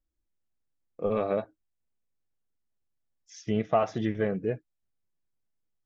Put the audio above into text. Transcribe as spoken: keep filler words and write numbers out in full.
Aham. Sim, fácil de vender.